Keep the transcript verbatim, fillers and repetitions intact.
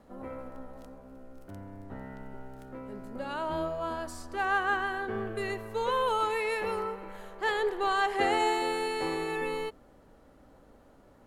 And now I stand before you, and my head